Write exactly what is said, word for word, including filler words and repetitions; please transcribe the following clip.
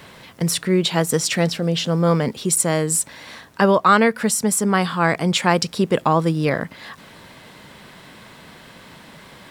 And Scrooge has this transformational moment. He says, "I will honor Christmas in my heart and try to keep it all the year.